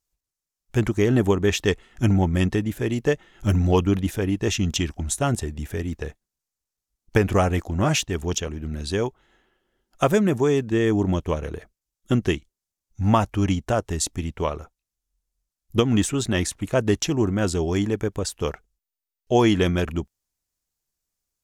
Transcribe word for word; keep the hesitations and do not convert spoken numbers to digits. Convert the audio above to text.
Pentru că El ne vorbește în momente diferite, în moduri diferite și în circumstanțe diferite. Pentru a recunoaște vocea lui Dumnezeu, avem nevoie de următoarele. Întâi, maturitate spirituală. Domnul Iisus ne-a explicat de ce urmează oile pe păstor. Oile merg după